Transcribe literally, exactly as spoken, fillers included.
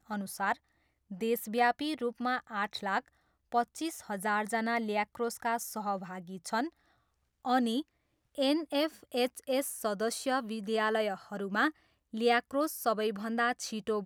अनुसार देशव्यापी रूपमा आठ लाख पच्चिस हजारजना ल्याक्रोसका सहभागी छन् अनि एनएफएचएस सदस्य विद्यालयहरूमा ल्याक्रोस सबैभन्दा छिटो